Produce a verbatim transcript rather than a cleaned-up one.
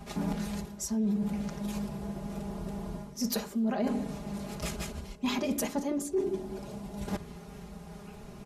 سامي زي الصحف مرأية يا حدا يتصحفتها مثلا